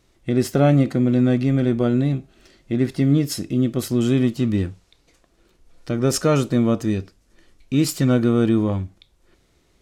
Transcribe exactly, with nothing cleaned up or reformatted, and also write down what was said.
или странником, или нагим, или больным, или в темнице, и не послужили тебе? Тогда скажет им в ответ: истинно говорю вам,